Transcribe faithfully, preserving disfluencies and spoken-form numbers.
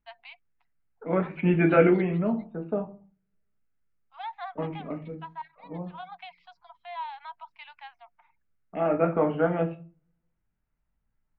Ouais, c'est une idée d'Halloween, non? C'est ça? Ouais, c'est un peu Ouais, comme, un peu. c'est pas Halloween, mais Ouais. c'est vraiment quelque chose qu'on fait à n'importe quelle occasion. Ah, d'accord, je vais mettre.